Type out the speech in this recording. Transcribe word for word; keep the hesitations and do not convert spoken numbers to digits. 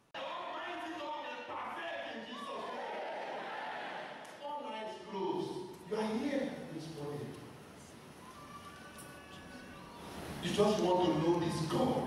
You are here this morning. You just want to know this God.